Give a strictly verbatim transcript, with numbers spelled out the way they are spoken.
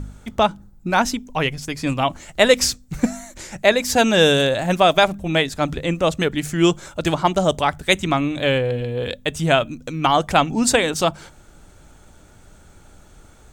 Nasib, og oh, jeg kan slet ikke sige hans navn. Alex. Alex, han, øh, han var i hvert fald problematisk, og han endte også med at blive fyret, og det var ham, der havde bragt rigtig mange øh, af de her meget klamme udtalelser.